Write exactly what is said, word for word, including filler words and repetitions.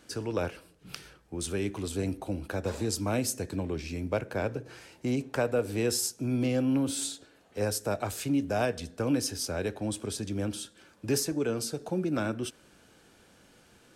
celular. Os veículos vêm com cada vez mais tecnologia embarcada e cada vez menos esta afinidade tão necessária com os procedimentos de segurança combinados